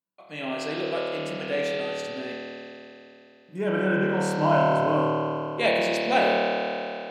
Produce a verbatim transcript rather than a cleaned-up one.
My eyes, they look like intimidation eyes to me. Yeah, but they had a big old smile as well. Yeah, because it's playing.